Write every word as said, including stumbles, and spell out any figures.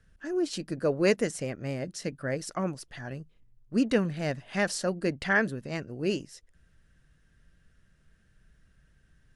I wish you could go with us, Aunt Madge, said Grace, almost pouting. We don't have half so good times with Aunt Louise.